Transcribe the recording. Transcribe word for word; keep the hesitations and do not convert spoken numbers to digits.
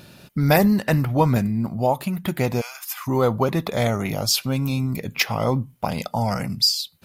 Men and women walking together through a wooded area swinging a child by arms.